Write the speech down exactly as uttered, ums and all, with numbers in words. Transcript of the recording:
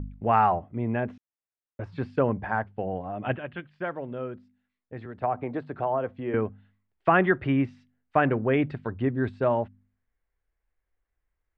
Wow. I mean, that's that's just so impactful. Um, I, I took several notes as you were talking, just to call out a few. Find your peace. Find a way to forgive yourself.